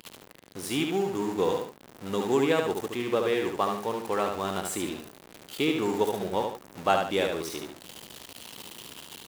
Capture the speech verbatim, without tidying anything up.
যিবোৰ দুৰ্গ নগৰীয়া বসতিৰ বাবে ৰূপাঙ্কন কৰা হোৱা নাছিল, সেই দুৰ্গসমূহক বাদ দিয়া হৈছিল।